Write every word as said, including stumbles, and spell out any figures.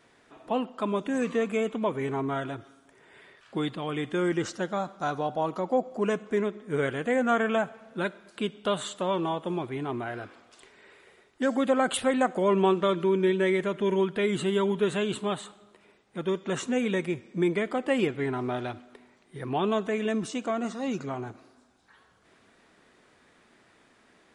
palkama töötegijaid oma Veinamäele. Kui ta oli töölistega päevapalga kokku leppinud ühele teenarile, läkitas ta nad oma Veinamäele. Ja kui ta läks välja kolmandal tunnil, nägi ta turul teisi jõude seismas ja ta ütles neilegi, minge ka teie Veinamäele ja ma annan teile mis iganes õiglane.